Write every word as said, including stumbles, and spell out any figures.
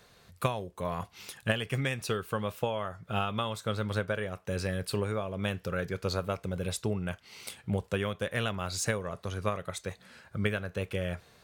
kaukaa. Eli mentor from afar. Ää, mä uskon semmoiseen periaatteeseen, että sulla on hyvä olla mentoreita, jotta sä et välttämättä edes tunne, mutta joiden elämää sä seuraat tosi tarkasti, mitä ne tekee,